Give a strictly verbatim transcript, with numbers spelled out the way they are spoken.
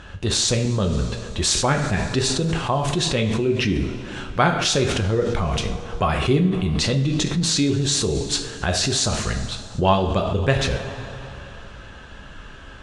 This same moment, despite that distant, half-disdainful adieu, vouchsafed to her at parting, by him intended to conceal his thoughts as his sufferings, while but the better